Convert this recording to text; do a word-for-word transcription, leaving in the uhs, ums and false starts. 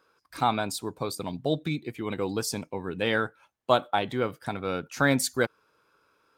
comments were posted on Bolt Beat if you want to go listen over there. But I do have kind of a transcript